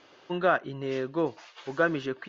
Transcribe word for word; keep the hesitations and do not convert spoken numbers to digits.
Gucunga intego ugamije kwirinda